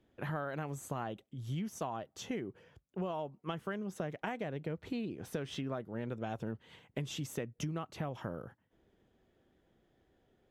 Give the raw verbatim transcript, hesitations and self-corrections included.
her, and I was like, you saw it too. Well, my friend was like, I gotta go pee. So she like ran to the bathroom, and she said, do not tell her